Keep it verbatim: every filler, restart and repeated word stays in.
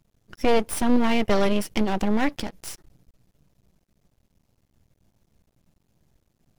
created some liabilities in other markets.